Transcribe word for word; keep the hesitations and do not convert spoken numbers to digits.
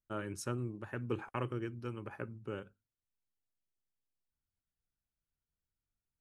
آه، إنسان بحب الحركة جدا وبحب.